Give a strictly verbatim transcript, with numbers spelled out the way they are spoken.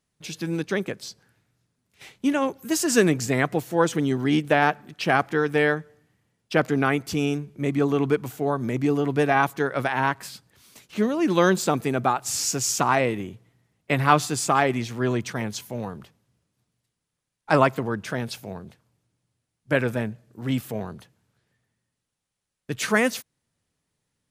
interested in the trinkets. You know, this is an example for us when you read that chapter there, chapter nineteen, maybe a little bit before, maybe a little bit after of Acts. You can really learn something about society and how society's really transformed. I like the word transformed better than reformed. The transformation